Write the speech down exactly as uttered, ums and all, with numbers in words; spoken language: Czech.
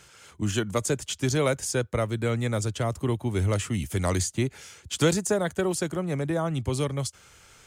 Už dvacet čtyři let se pravidelně na začátku roku vyhlašují finalisti. Čtveřice, na kterou se kromě mediální pozornost